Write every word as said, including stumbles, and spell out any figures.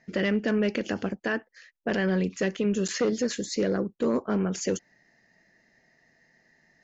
Comentarem també aquest apartat per analitzar quins ocells associa l'autor amb els seus.